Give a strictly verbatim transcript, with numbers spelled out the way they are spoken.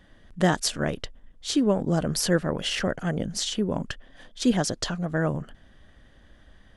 That's right. She won't let him serve her with short onions, she won't. She has a tongue of her own.